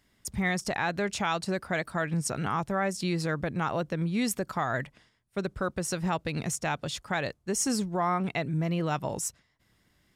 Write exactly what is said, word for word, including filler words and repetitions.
parents to add their child to the credit card as an authorized user, but not let them use the card for the purpose of helping establish credit. This is wrong at many levels.